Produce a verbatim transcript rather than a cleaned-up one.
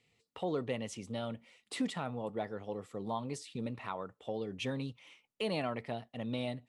Polar Ben, as he's known, two-time world record holder for longest human-powered polar journey in Antarctica, and a man